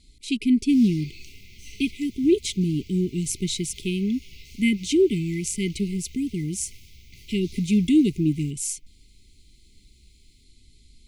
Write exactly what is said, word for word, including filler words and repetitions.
She continued, "It hath reached me, O auspicious king, that Judar said to his brothers, 'How could you do with me this?